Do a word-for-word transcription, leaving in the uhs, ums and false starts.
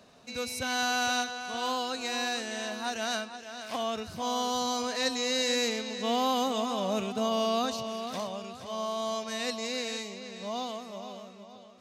دو سقای حرم آرخام علیم غار داشت